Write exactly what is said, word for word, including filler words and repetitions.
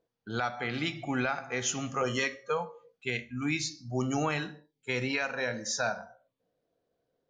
La película es un proyecto que Luis Buñuel quería realizar.